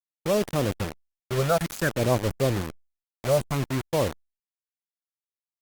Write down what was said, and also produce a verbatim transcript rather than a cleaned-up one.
Well, Connican, we will not accept that offer from you, nor thank you for it.